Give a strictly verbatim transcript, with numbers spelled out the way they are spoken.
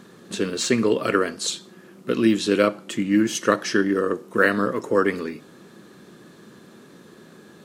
in a single utterance, but leaves it up to you structure your grammar accordingly.